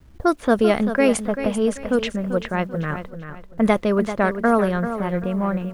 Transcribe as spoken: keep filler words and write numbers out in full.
told Sylvia and Grace that the Hayes coachman would drive them out, and that they would start early on Saturday morning.